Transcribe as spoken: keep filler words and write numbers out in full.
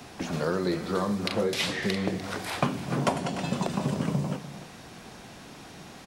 It's an early drum type machine.